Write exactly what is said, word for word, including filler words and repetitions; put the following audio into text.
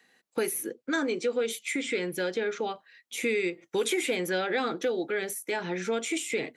会死，那你就会去选择，就是说去不去选择让这五个人死掉，还是说去选